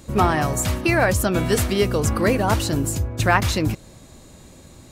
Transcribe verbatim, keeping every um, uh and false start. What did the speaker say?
miles. Here are some of this vehicle's great options: traction